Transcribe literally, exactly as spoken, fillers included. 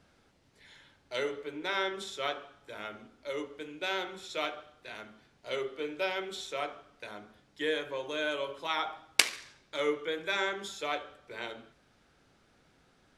Open them, shut them, open them, shut them, open them, shut them, give a little clap. Open them, shut them.